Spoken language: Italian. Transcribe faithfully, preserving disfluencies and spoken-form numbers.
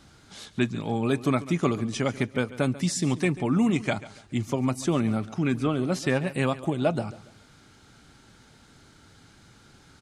Ho letto un articolo che diceva che per tantissimo tempo l'unica informazione in alcune zone della Sierra era quella da